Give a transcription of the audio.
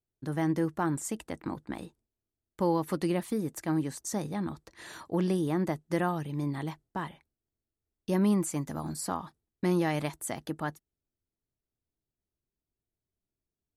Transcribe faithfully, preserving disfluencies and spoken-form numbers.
Då vände upp ansiktet mot mig. På fotografiet ska hon just säga något och leendet drar i mina läppar. Jag minns inte vad hon sa, men jag är rätt säker på att